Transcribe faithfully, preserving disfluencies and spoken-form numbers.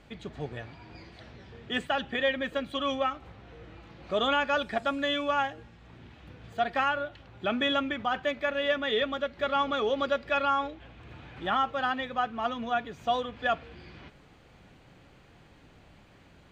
चुप हो गया। इस साल फिर एडमिशन शुरू हुआ, कोरोना काल ख़त्म नहीं हुआ है। सरकार लंबी लंबी बातें कर रही है, मैं ये मदद कर रहा हूँ, मैं वो मदद कर रहा हूँ। यहाँ पर आने के बाद मालूम हुआ कि सौ रुपया